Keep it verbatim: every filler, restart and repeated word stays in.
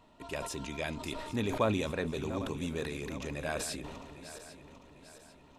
Piazze giganti nelle quali avrebbe dovuto vivere e rigenerarsi.